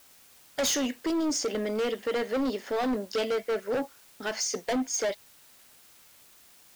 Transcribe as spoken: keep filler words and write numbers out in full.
Acu yewwin inselmen irebraben yeffɣen mgal adabu ɣef ssebba n tsertit.